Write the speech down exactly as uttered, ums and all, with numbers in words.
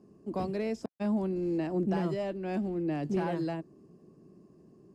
un congreso, no es un, un taller, no, no es una charla. Mira.